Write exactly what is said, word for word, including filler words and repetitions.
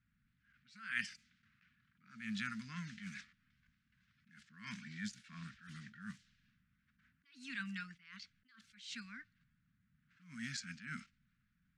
Besides, Bobby and Jenna belong together. After all, he is the father of her little girl. You don't know that. Not for sure. Oh, yes, I do.